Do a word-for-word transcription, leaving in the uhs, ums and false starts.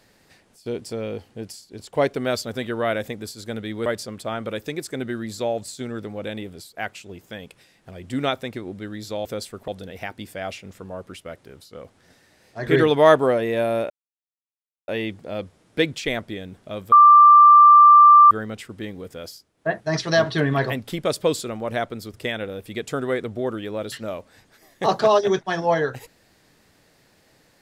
It's it's, uh, it's it's quite the mess, and I think you're right. I think this is going to be quite some time, but I think it's going to be resolved sooner than what any of us actually think. And I do not think it will be resolved us for called in a happy fashion from our perspective. So, Peter LaBarbera, a, a, a big champion of. Uh, very much for being with us. Thanks for the opportunity, Michael. And keep us posted on what happens with Canada. If you get turned away at the border, you let us know. I'll call you with my lawyer.